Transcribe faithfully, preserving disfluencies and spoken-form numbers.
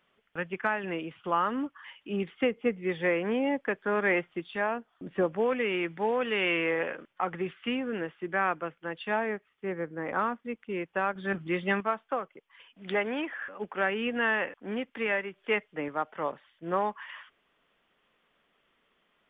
радикальный ислам и все те движения, которые сейчас все более и более агрессивно себя обозначают в Северной Африке и также в Ближнем Востоке. Для них Украина не приоритетный вопрос, но